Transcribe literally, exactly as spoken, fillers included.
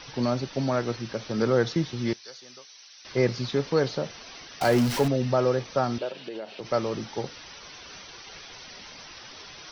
uno hace como la clasificación de los ejercicios y estoy haciendo ejercicio de fuerza, hay como un valor estándar de gasto calórico